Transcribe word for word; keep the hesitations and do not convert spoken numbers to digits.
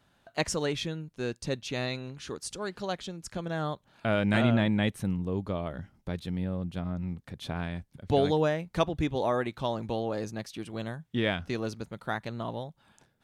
Exhalation, the Ted Chiang short story collection that's coming out. Uh, ninety-nine uh, Nights in Logar by Jamil John Kachai. Bolaway. A like... couple people already calling Bolaway as next year's winner. Yeah. The Elizabeth McCracken novel.